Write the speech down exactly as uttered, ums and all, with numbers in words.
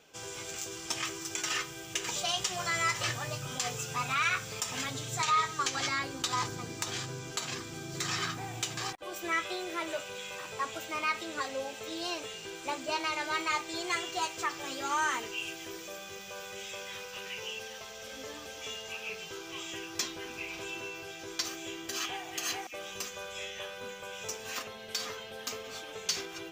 Shake muna natin ulit guys para magic sarap mawala yung lasa. Tapos natin halo, tapos na natin haluin. Lagyan na naman natin ng ketchup ngayon.